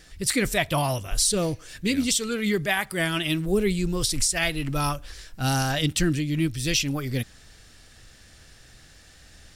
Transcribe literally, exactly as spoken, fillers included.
it's going to affect all of us. So maybe yeah. just a little of your background and what are you most excited about uh, in terms of your new position, what you're going to